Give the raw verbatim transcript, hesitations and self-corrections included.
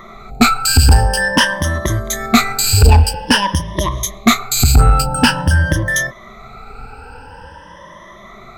Yep, yep, yep.